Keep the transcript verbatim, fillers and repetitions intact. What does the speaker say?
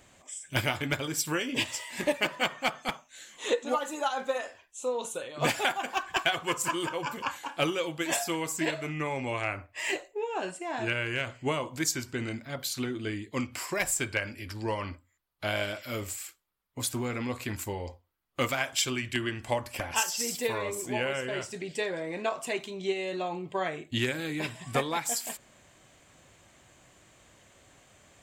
And I'm Ellis Reid. Did what? I do that a bit saucy? Or? That was a little bit, a little bit saucier than normal, Han. It was, yeah. Yeah, yeah. Well, this has been an absolutely unprecedented run uh, of, what's the word I'm looking for? Of actually doing podcasts. Actually doing what yeah, we're supposed yeah. to be doing and not taking year-long breaks. Yeah, yeah. The last...